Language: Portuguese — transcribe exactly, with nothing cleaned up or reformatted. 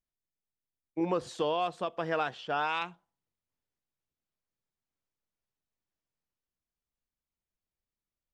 Uma só, só pra relaxar.